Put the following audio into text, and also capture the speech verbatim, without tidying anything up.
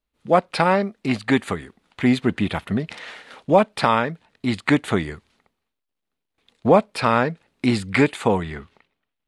What time is good for you? Please repeat after me. What time is good for you? What time is good for you?